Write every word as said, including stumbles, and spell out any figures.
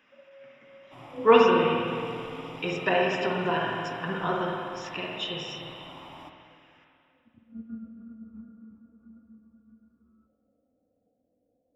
Rosalie is based on that and other sketches.